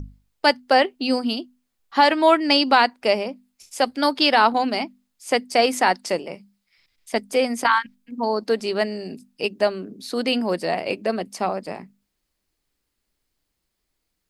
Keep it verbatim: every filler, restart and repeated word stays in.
पथ पर यूं ही हर मोड़ नई बात कहे, सपनों की राहों में सच्चाई साथ चले। सच्चे इंसान हो तो जीवन एकदम सूदिंग हो जाए, एकदम अच्छा हो जाए।